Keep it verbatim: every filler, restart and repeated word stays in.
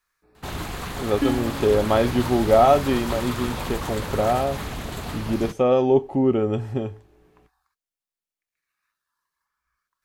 Exatamente, é mais divulgado e mais gente quer comprar e vira essa loucura, né?